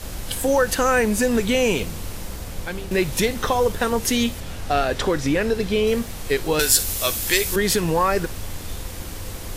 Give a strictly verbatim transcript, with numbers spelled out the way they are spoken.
four times in the game. I mean, they did call a penalty uh, towards the end of the game. It was a big reason why the